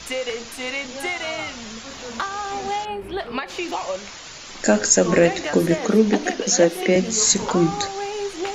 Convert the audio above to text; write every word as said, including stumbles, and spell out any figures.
Didn't, didn't, didn't. Always look. My shoes are on. Как собрать кубик Рубик за пять секунд?